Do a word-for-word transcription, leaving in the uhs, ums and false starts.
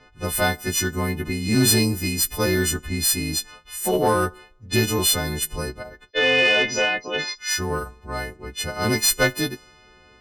the fact that you're going to be using these players or P Cs for digital signage playback. Exactly. Sure, right, which uh, unexpected